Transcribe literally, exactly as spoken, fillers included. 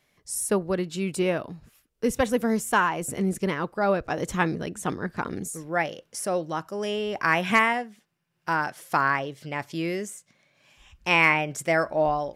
So what did you do? Especially for his size, and he's going to outgrow it by the time like summer comes. Right. So luckily I have uh, five nephews, and they're all